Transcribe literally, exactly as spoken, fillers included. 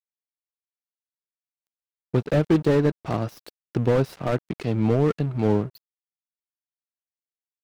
With every day that passed, the boy's heart became more and more